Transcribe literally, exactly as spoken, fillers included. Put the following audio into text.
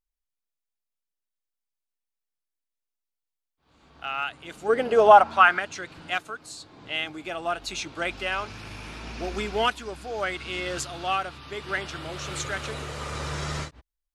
Uh, if we're going to do a lot of plyometric efforts and we get a lot of tissue breakdown, what we want to avoid is a lot of big range of motion stretching.